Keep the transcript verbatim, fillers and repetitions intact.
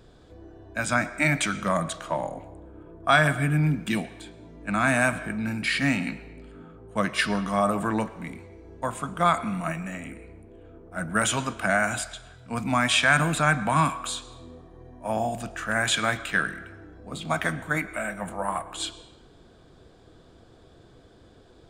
As I answer God's call, I have hidden in guilt, and I have hidden in shame, quite sure God overlooked me or forgotten my name. I'd wrestle the past, and with my shadows I'd box. All the trash that I carried was like a great bag of rocks.